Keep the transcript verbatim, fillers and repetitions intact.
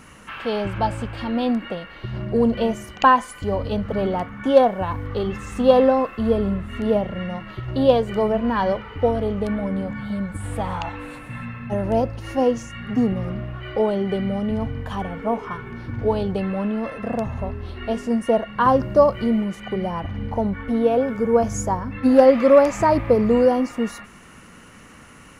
que es básicamente un espacio entre la tierra, el cielo y el infierno, y es gobernado por el demonio himself. El Red Face Demon, o el demonio cara roja, o el demonio rojo, es un ser alto y muscular, con piel gruesa, piel gruesa y peluda en sus